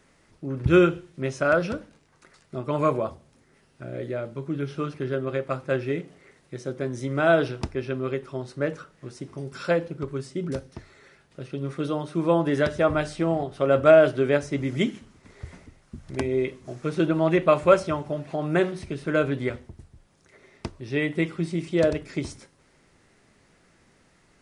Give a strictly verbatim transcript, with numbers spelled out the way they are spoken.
ou deux messages. Donc on va voir. Euh, il y a beaucoup de choses que j'aimerais partager. Il y a certaines images que j'aimerais transmettre, aussi concrètes que possible. Parce que nous faisons souvent des affirmations sur la base de versets bibliques. Mais on peut se demander parfois si on comprend même ce que cela veut dire. J'ai été crucifié avec Christ.